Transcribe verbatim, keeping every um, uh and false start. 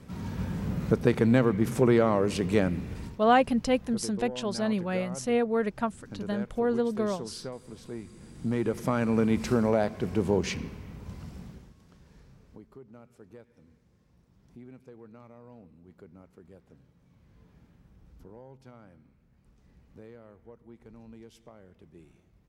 But they can never be fully ours again. Well, I can take them some victuals anyway and say a word of comfort to them poor little girls. So selflessly made a final and eternal act of devotion. We could not forget them. Even if they were not our own, we could not forget them. For all time, they are what we can only aspire to be.